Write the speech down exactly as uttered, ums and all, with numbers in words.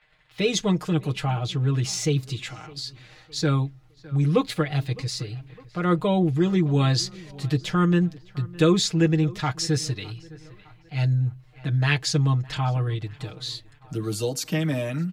Phase one clinical trials are really safety trials. So we looked for efficacy, but our goal really was to determine the dose-limiting toxicity and the maximum tolerated dose. The results came in.